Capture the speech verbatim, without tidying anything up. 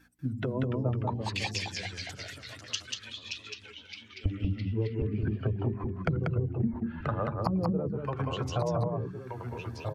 Ale od razu powiem, że cała